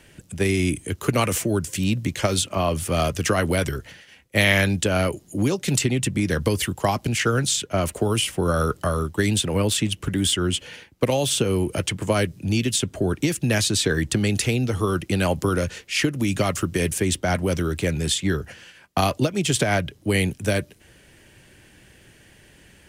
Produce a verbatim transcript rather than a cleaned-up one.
They could not afford feed because of uh, the dry weather. And uh, we'll continue to be there, both through crop insurance, uh, of course, for our, our grains and oilseeds producers, but also uh, to provide needed support, if necessary, to maintain the herd in Alberta should we, God forbid, face bad weather again this year. Uh, let me just add, Wayne, that